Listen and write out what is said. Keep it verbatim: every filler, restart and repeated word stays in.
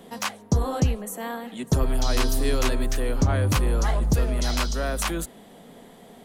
You told me how you feel, let me tell you how you feel. You told me I'm a draft,